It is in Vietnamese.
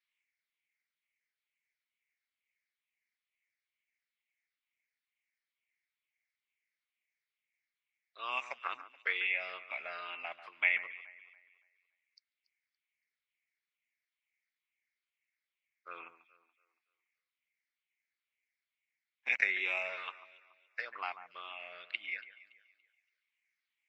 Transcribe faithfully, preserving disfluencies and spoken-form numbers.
Ờ, không hẳn về ờ, gọi là làm phần mềm. Ừ. Thế thì ờ, thế ông làm ờ, cái gì á?